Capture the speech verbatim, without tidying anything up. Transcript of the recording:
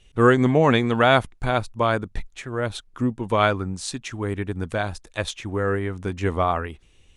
During the morning, the raft passed by the picturesque group of islands situated in the vast estuary of the Javari.